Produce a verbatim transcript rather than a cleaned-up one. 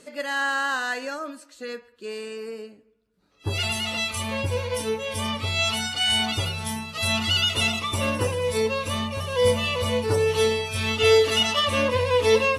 grają skrzypki.